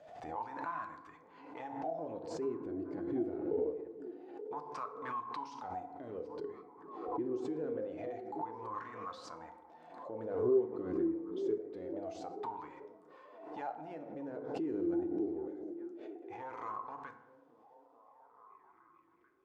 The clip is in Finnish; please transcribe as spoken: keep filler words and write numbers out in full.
Te olin ääneti. En puhunut siitä, mikä hyvä on. Mutta minun tuskani yltyi. Minun sydämeni hehkui minun rinnassani. Kun minä huokailin, syttyi minussa tuli. Ja niin minä kielelläni puhuin. Herra, opet...